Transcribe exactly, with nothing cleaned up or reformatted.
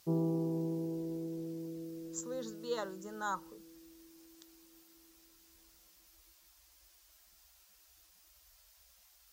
Слышь, Сбер, иди нахуй.